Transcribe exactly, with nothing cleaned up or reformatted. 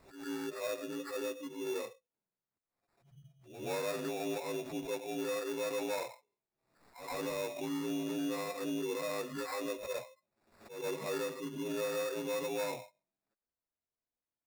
في هذه الحياة الدنيا. وراجعوا أنفسكم يا عباد الله، على كل منا أن يراجع نفسه. والحياة الدنيا يا عباد الله